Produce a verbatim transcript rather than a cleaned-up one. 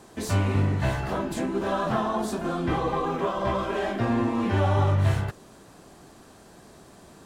Sing, come to the house of the Lord.